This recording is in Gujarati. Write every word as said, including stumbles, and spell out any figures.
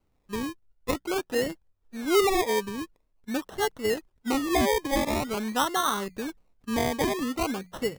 એટલે કે ઝૂલા ઓડી મુખ્યત્વે મહિલાઓ દ્વારા રમવામાં આવતું મેદાની રમત છે.